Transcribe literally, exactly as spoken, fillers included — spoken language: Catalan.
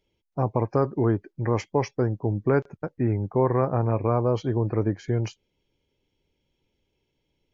Apartat huit. Resposta incompleta i incórrer en errades i contradiccions.